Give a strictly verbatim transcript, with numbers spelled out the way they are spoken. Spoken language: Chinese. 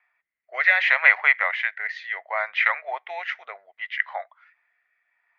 国家审委会表示，德系有关全国多处的舞弊指控，